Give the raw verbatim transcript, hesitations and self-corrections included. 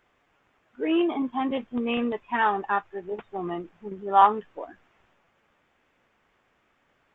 Greene intended to name the town after this woman, whom he longed for.